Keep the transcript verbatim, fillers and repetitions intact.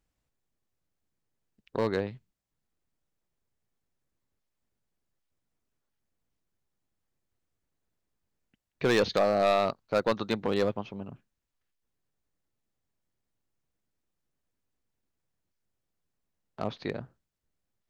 Ok. ¿Qué días cada, cada cuánto tiempo llevas más o menos? Ah, hostia.